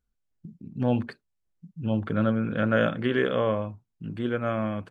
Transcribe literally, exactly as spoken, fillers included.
ممكن. ممكن انا من انا جيلي اه جيلي انا